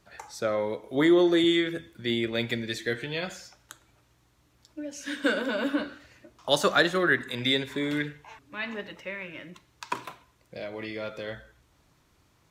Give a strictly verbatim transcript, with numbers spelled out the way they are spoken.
So we will leave the link in the description, yes? Yes. Also, I just ordered Indian food. Mine's vegetarian. Yeah, what do you got there?